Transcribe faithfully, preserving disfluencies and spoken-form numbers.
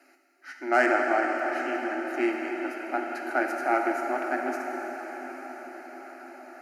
Schneider war in verschiedenen Gremien des Landkreistages Nordrhein-Westfalen.